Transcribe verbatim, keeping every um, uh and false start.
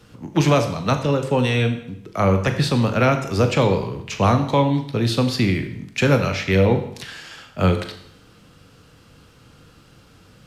Už vás mám na telefóne, a tak by som rád začal článkom, ktorý som si včera našiel,